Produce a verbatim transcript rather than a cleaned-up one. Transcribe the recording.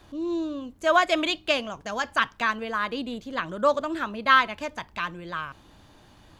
อืมเจ๊ว่าเจ๊ไม่ได้เก่งหรอกแต่ว่าจัดการเวลาได้ดีที่หลังโดโด้ก็ต้องทำให้ได้นะแค่จัดการเวลา